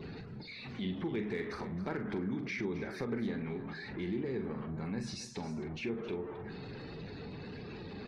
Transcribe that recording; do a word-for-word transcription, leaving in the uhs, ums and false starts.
Il pourrait être Bartoluccio da Fabriano et l'élève d'un assistant de Giotto.